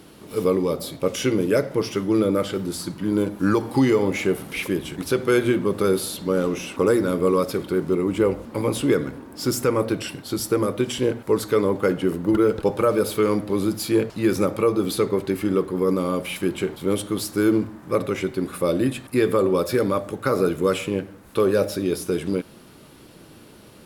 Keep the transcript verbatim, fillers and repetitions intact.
ewaluacji. Patrzymy, jak poszczególne nasze dyscypliny lokują się w świecie. I chcę powiedzieć, bo to jest moja już kolejna ewaluacja, w której biorę udział, awansujemy. Systematycznie. Systematycznie polska nauka idzie w górę, poprawia swoją pozycję i jest naprawdę wysoko w tej chwili lokowana w świecie. W związku z tym warto się tym chwalić i ewaluacja ma pokazać właśnie to, jacy jesteśmy.